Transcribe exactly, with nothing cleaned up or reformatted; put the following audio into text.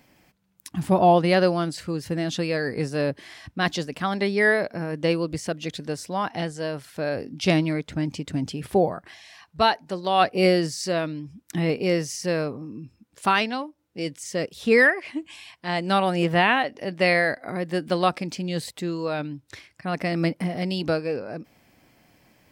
For all the other ones whose financial year is a matches the calendar year, uh, they will be subject to this law as of uh, January twenty twenty-four. But the law is um, is uh, final. It's uh, here. Uh, not only that, there are the, the law continues to um, kind of like an amoeba. Uh,